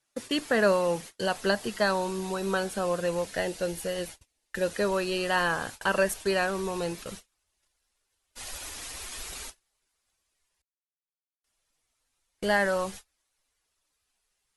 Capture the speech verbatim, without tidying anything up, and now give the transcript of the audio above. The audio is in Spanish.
Sí, pero la plática un muy mal sabor de boca, entonces creo que voy a ir a, a respirar un momento. Claro,